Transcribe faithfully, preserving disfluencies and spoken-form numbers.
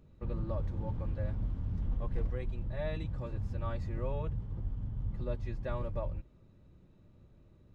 We've got a lot to work on there. Okay, braking early because it's an icy road. Clutch is down about